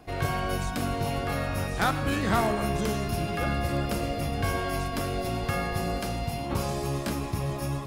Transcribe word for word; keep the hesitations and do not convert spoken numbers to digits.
Happy holiday.